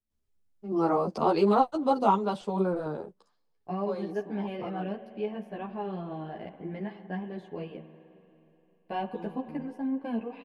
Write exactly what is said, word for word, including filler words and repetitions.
الامارات، اه الامارات برضو عامله شغل اه كويس بالذات، ما هي مؤخرا. الامارات فيها صراحة المنح سهلة شوية. فكنت افكر م- مثلا ممكن اروح